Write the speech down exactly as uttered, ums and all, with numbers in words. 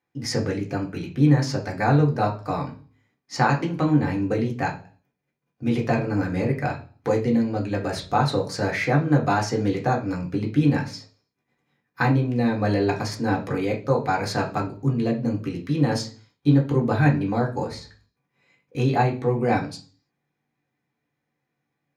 Igsabalitang Pilipinas sa tagalog dot com. Sa ating pangunahing balita, militar ng Amerika pwede nang maglabas-pasok sa siyam na base militar ng Pilipinas. Anim na malalakas na proyekto para sa pag-unlad ng Pilipinas inaprubahan ni Marcos. A I programs.